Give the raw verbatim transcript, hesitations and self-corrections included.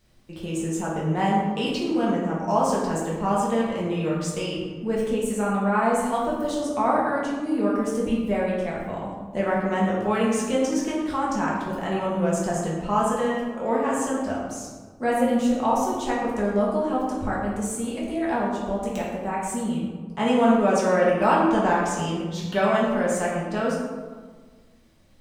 The cases have been men. eighteen women have also tested positive in New York State. With cases on the rise, health officials are urging New Yorkers to be very careful. They recommend avoiding skin-to-skin contact with anyone who has tested positive or has symptoms. Residents should also check with their local health department to see if they are eligible to get the vaccine. Anyone who has already gotten the vaccine should go in for a second dose